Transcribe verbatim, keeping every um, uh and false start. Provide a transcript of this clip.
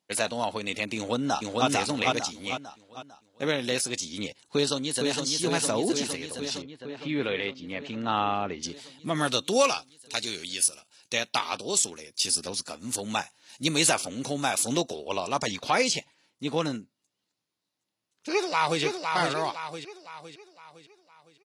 在冬奥会那天订婚了，订婚这种那个纪念，那边那是个纪念，或者说你真的很喜欢收集这些东西，体育类的纪念品啊那些，慢慢的多了，它就有意思了。但大多数的其实都是跟风买，你没在风口买，风都过了，哪怕一块钱，你可能这个拿回去，拿回去，拿回去，拿回去，拿回去。